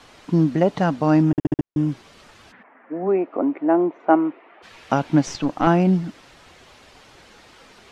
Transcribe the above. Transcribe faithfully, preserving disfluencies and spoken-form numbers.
Blätterbäumen. Ruhig und langsam atmest du ein